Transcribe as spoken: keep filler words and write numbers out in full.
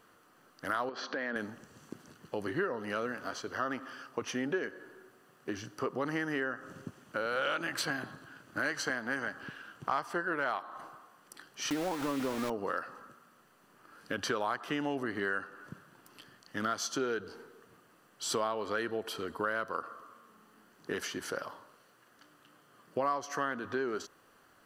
And I was standing over here on the other, and I said, honey, what you need to do is you put one hand here, uh, next hand, next hand, next hand. I figured out she wasn't going to go nowhere until I came over here and I stood so I was able to grab her if she fell. What I was trying to do is